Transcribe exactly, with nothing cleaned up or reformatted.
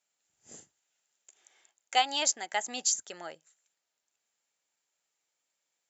конечно космический мой